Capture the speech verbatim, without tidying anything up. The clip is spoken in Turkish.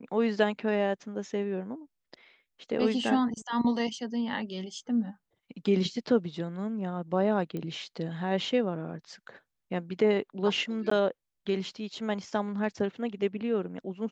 O yüzden köy hayatını da seviyorum ama işte o Peki şu yüzden an İstanbul'da yaşadığın yer gelişti mi? gelişti tabii canım ya, bayağı gelişti. Her şey var artık. Ya bir de ulaşım da geliştiği için ben İstanbul'un her tarafına gidebiliyorum. Ya uzun